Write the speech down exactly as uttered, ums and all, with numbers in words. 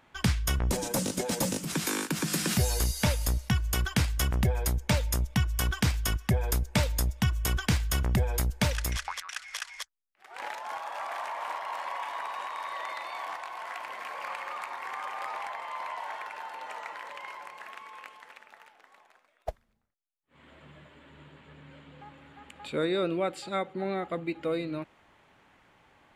So yun, what's up mga kabitoy, no?